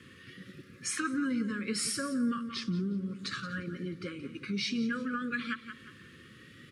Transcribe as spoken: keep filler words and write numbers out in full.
Suddenly there is so much more time in a day because she no longer has